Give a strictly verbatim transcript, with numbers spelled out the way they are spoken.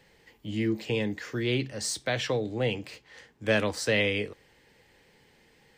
you can create a special link that'll say